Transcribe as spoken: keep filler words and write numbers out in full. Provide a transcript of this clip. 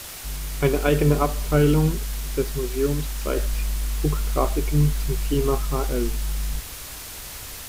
Eine eigene Abteilung des Museums zeigt Druckgrafiken zum Thema H L.